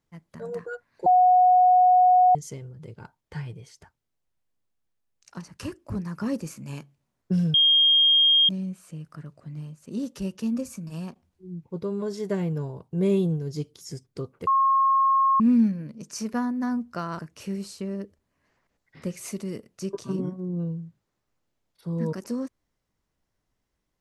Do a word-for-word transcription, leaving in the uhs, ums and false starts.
だったんだ。小学校いちねん生までがタイでした。あ、じゃあ結構長いですね。うん。ねん生からごねん生。いい経験ですね。うん、子供時代のメインの時期ずっとって。うん、一番なんか吸収でする時う期。ん、なんそう。かゾウ